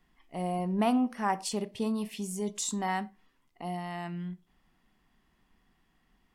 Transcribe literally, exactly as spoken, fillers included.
męka, cierpienie fizyczne,